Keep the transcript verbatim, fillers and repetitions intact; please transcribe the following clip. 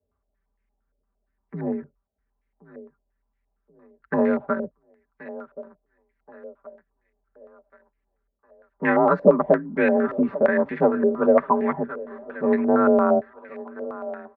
أيوه، أيوه فعلًا، أيوه فعلًا، أيوه فعلًا، أيوه فعلًا. يعني أنا أصلًا باحب فيفا، يعني فيفا بالنسبة لي رقم واحد لإن أنا